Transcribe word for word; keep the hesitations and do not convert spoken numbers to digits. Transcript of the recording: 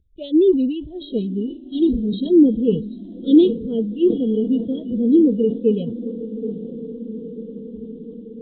त्यांनी विविध शैली आणि भाषांमध्ये अनेक खाजगी संग्रहिका ध्वनिमुद्रित केल्या.